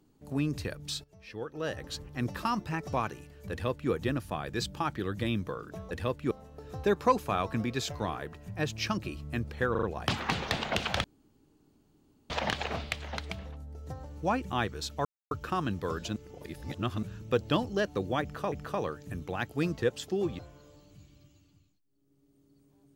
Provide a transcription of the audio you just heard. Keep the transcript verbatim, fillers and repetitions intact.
Wingtips, short legs, and compact body that help you identify this popular game bird. That help you. Their profile can be described as chunky and parrot-like. White ibis are common birds, and but don't let the white color and black wingtips fool you.